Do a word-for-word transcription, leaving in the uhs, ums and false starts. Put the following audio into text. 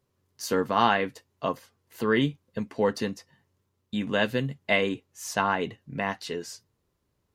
survived of three important eleven A side matches.